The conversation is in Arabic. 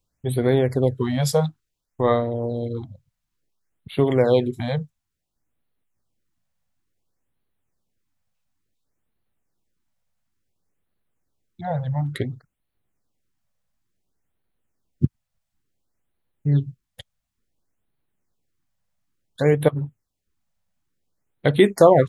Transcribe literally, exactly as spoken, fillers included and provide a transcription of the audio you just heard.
ميزانية كده كويسة وشغل عالي، فاهم؟ يعني ممكن. مم. أي طب، أكيد طبعا